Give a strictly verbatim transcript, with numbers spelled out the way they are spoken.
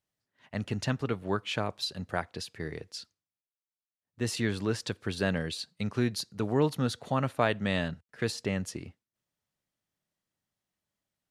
and contemplative workshops and practice periods. This year's list of presenters includes the world's most quantified man, Chris Dancy.